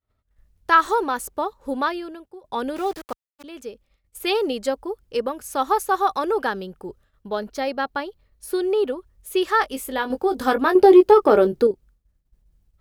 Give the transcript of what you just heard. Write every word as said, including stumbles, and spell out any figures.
Tahmasp, ହୁମାୟୁନଙ୍କୁ ଅନୁରୋଧ କରିଥିଲେ ଯେ, ସେ ନିଜକୁ ଏବଂ ଶହ ଶହ ଅନୁଗାମୀଙ୍କୁ ବଞ୍ଚାଇବା ପାଇଁ ସୁନ୍ନିରୁ ଶିହା ଇସଲାମକୁ ଧର୍ମାନ୍ତରିତ କରନ୍ତୁ ।